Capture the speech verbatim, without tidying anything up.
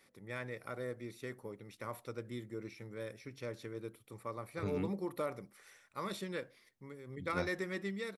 Yani araya bir şey koydum, işte haftada bir görüşüm ve şu çerçevede tutun falan Hı filan, hı. oğlumu kurtardım. Ama şimdi mü- müdahale Güzel. edemediğim yer